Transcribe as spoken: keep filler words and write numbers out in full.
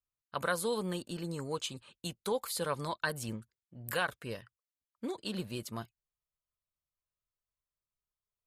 Образованный или не очень, итог все равно один — гарпия. Ну или ведьма.